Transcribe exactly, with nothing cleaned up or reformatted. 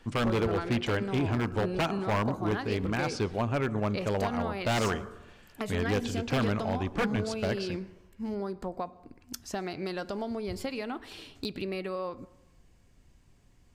confirmed that it will feature an eight hundred volt platform with a massive one hundred one kilowatt hour battery. We have yet to determine all the pertinent specs. Muy poco, o sea, me, me lo tomo muy en serio, ¿no? Y primero